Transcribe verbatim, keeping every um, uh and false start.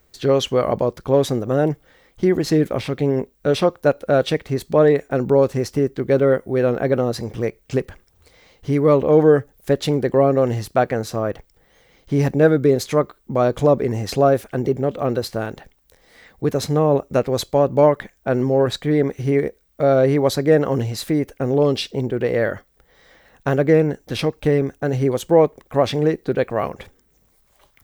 jaws were about to close on the man, he received a shocking a shock that uh, checked his body and brought his teeth together with an agonizing cl- clip. He whirled over, fetching the ground on his back and side. He had never been struck by a club in his life and did not understand. With a snarl that was part bark and more scream, he uh, he was again on his feet and launched into the air. And again the shock came, and he was brought crushingly to the ground.